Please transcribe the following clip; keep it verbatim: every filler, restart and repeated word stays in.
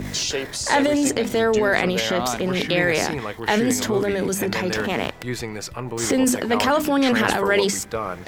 Evans if there were any ships in the area. Evans told him it was the Titanic. Since the Californian had already